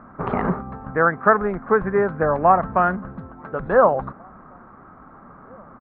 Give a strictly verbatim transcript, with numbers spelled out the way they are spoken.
Ken. They're incredibly inquisitive. They're a lot of fun. The milk